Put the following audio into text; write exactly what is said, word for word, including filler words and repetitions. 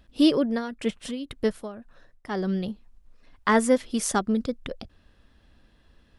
He would not retreat before calumny, as if he submitted to it.